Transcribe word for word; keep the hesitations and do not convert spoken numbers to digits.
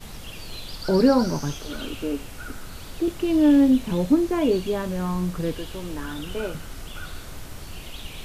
어려운 것 같아요. 이게 스피킹은 저 혼자 얘기하면 그래도 좀 나은데